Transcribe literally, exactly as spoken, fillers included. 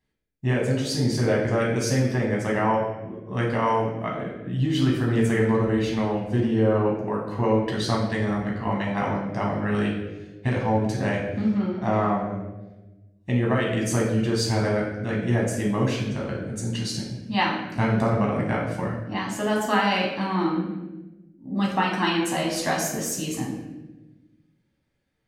Yeah, it's interesting you say that 'cause I the same thing, it's like I'll like I'll uh, usually for me, it's like a motivational video or quote or something, and I'm like, "Oh, man, that one that one really hit home today." Mhm. Um, and you're right, it's like you just had a like, yeah, it's the emotions of it. It's interesting. Yeah. I haven't thought about it like that before. Yeah, so that's why, um, with my clients, I stress this season.